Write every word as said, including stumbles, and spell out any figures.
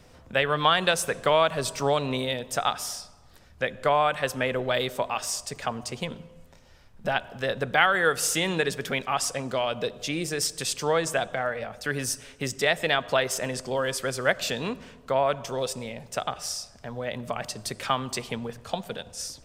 They remind us that God has drawn near to us, that God has made a way for us to come to him, that the, the barrier of sin that is between us and God, that Jesus destroys that barrier through his, his death in our place and his glorious resurrection. God draws near to us, and we're invited to come to him with confidence.